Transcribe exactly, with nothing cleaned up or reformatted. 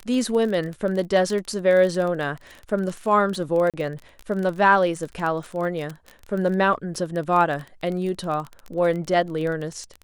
These women from the deserts of Arizona, from the farms of Oregon, from the valleys of California, from the mountains of Nevada and Utah were in deadly earnest.